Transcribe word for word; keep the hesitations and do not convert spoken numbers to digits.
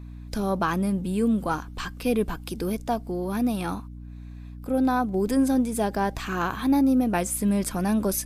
더 많은 미움과 박해를 받기도 했다고 하네요. 그러나 모든 선지자가 다 하나님의 말씀을 전한 것은